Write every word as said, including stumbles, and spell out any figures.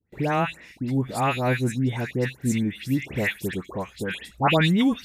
Klar, die U S A-Reise, die hat ja ziemlich viel Kräfte gekostet. Aber News